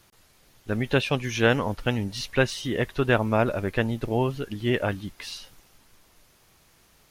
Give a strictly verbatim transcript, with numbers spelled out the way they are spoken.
La mutation du gène entraîne une dysplasie ectodermale avec anhydrose liée à l'X.